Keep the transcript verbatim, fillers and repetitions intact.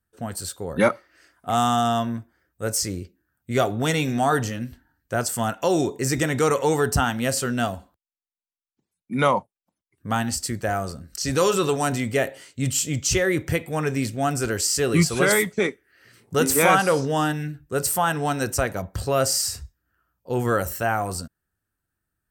points to score. Yep. Um, let's see. You got winning margin. That's fun. Oh, is it going to go to overtime? Yes or no? No. Minus two thousand. See, those are the ones you get. You you cherry pick one of these ones that are silly. You so cherry let's, pick. Let's yes. find a one. Let's find one that's like a plus over a thousand.